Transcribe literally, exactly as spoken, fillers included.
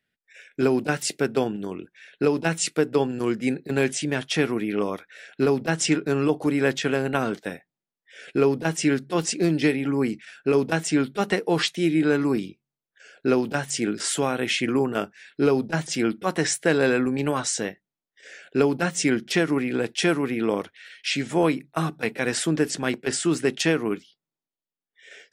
Lăudați pe Domnul, lăudați pe Domnul din înălțimea cerurilor, lăudați-l în locurile cele înalte. Lăudați-l toți îngerii lui, lăudați-l toate oștirile lui. Lăudați-l soare și lună, lăudați-l toate stelele luminoase. Lăudați-l cerurile cerurilor și voi, ape care sunteți mai pe sus de ceruri.